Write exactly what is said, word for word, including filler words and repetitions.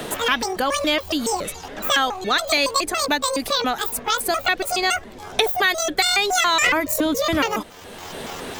I've been going there for years. Now, one day they talk about the new caramel espresso cappuccino. It's my new thing, y'all. Our children are